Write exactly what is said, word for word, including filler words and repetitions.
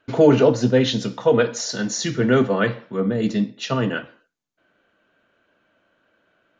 Recorded observations of comets and supernovae were made in China.